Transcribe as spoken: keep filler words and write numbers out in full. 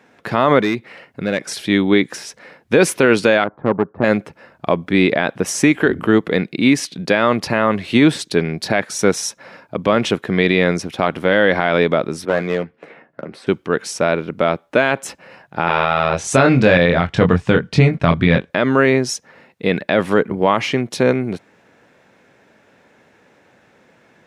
comedy in the next few weeks. This Thursday, October tenth, I'll be at The Secret Group in East Downtown Houston, Texas. A bunch of comedians have talked very highly about this venue. I'm super excited about that. Uh, Sunday, October thirteenth, I'll be at Emery's in Everett, Washington.